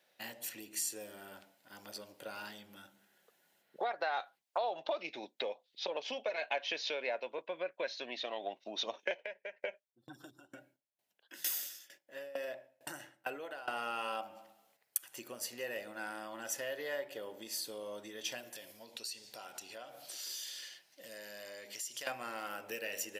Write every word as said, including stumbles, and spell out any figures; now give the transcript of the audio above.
Netflix, Amazon Prime? Guarda, ho un po' di tutto, sono super accessoriato, proprio per questo mi sono confuso. eh, allora ti consiglierei una, una serie che ho visto di recente, molto simpatica, eh, che si chiama The Resident.